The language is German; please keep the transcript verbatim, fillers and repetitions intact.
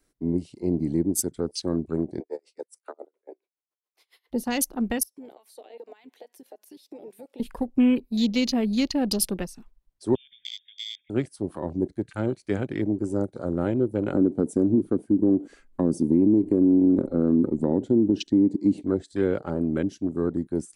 mich in die Lebenssituation bringt, in der ich jetzt gerade bin. Das heißt, am besten auf so Allgemeinplätze verzichten und wirklich gucken, je detaillierter, desto besser. So Gerichtshof auch mitgeteilt. Der hat eben gesagt, alleine wenn eine Patientenverfügung aus wenigen ähm, Worten besteht, ich möchte ein menschenwürdiges